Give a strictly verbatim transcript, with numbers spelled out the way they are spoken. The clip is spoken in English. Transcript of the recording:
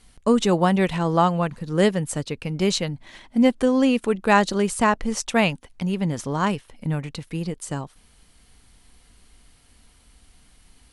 Ojo wondered how long one could live in such a condition, and if the leaf would gradually sap his strength and even his life in order to feed itself.